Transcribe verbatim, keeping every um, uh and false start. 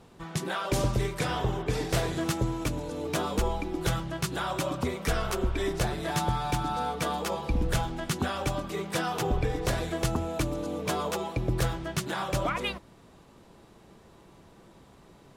Now walking can be jayu, ma wonka. Now walking can be jaya, ma wonka. Now walking can be jayu, ma wonka. Now walking.